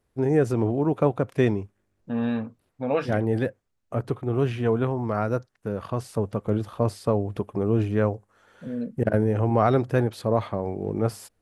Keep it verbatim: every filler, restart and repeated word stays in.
ان هي زي ما بيقولوا كوكب تاني. امم تكنولوجيا. يعني لا، التكنولوجيا ولهم عادات خاصة وتقاليد خاصة وتكنولوجيا و... مم. يعني هم عالم تاني بصراحة وناس